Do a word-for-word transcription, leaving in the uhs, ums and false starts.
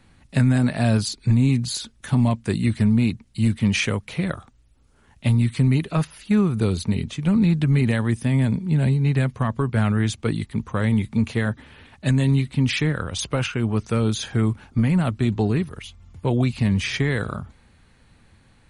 And then as needs come up that you can meet, you can show care. And you can meet a few of those needs. You don't need to meet everything, and, you know, you need to have proper boundaries, but you can pray and you can care. And then you can share, especially with those who may not be believers. But we can share